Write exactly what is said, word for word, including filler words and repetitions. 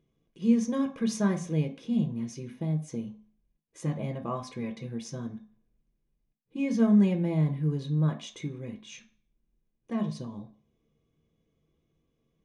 "He is not precisely a king, as you fancy," said Anne of Austria to her son. "He is only a man who is much too rich. That is all."